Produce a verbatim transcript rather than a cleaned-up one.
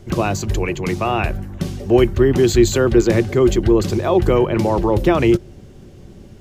class of twenty twenty-five. Boyd previously served as a head coach at Williston Elko and Marlboro County,